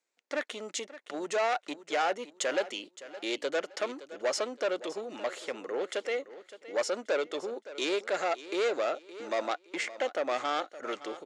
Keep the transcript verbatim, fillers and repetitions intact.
तत्र किञ्चित् पूजा इत्यादि चलति। एतदर्थं वसन्त ऋतुः मह्यं रोचते। वसन्त ऋतुः एकः एव मम इष्टतमः ऋतुः।